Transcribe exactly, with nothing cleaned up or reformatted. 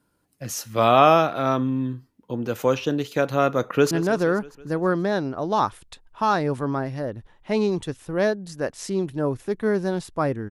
Es war, um, um der Vollständigkeit halber, Christmas. In another, there were men aloft, high over my head, hanging to threads that seemed no thicker than a spider's.